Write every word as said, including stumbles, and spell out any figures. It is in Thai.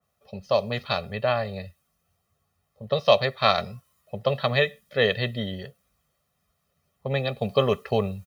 ผมสอบไม่ผ่านไม่ได้ไงผมต้องสอบให้ผ่านผมต้องทำให้เกรดให้ดีเพราะไม่งั้นผมก็หลุดทุน